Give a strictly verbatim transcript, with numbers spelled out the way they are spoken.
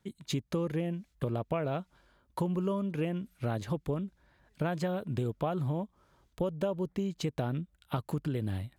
ᱪᱤᱛᱳᱨ ᱨᱮᱱ ᱴᱚᱞᱟᱯᱟᱲᱟ ᱠᱩᱢᱵᱷᱞᱚᱱ ᱨᱮᱱ ᱨᱟᱡᱽᱦᱚᱯᱚᱱ ᱨᱟᱡᱟ ᱫᱮᱵᱯᱟᱞ ᱦᱚᱸ ᱯᱚᱫᱽᱫᱟᱵᱚᱛᱤ ᱪᱮᱛᱟᱱ ᱟᱹᱠᱩᱛ ᱞᱮᱱᱟᱭ ᱾